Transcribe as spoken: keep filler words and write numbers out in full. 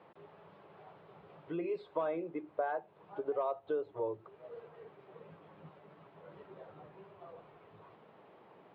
Please find the path to the rafters work.